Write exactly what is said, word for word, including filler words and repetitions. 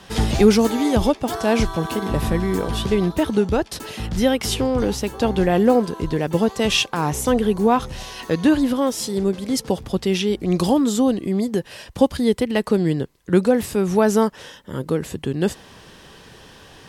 Et aujourd'hui, reportage pour lequel il a fallu enfiler une paire de bottes. Direction le secteur de la Lande et de la Bretèche à Saint-Grégoire. Deux riverains s'y immobilisent pour protéger une grande zone humide, propriété de la commune. Le golfe voisin, un golfe de neuf